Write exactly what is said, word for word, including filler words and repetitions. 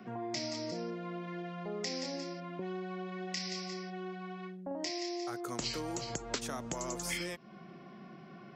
I come through, chop off sick.